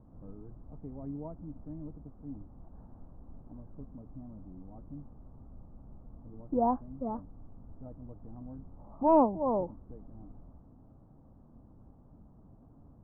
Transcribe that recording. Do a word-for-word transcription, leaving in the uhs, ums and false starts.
Bird. Okay, while you're watching the string, look at the string. I'm going to flip my camera view. You watching? Are you watching yeah, the string? Yeah. So I can look downward. Whoa, whoa. Straight down.